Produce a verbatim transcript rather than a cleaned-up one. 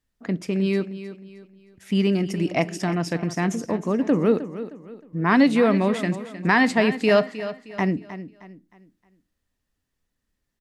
continue, continue feeding into the external circumstances, or go to the root. Manage your emotions, manage how you feel, and, and, and